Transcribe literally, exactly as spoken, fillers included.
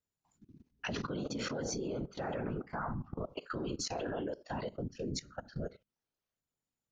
Alcuni tifosi entrarono in campo e cominciarono a lottare contro i giocatori.